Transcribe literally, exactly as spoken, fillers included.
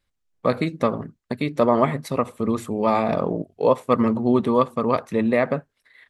أكيد طبعًا، أكيد طبعًا، واحد صرف فلوس وع ووفّر مجهود ووفّر وقت للعبة،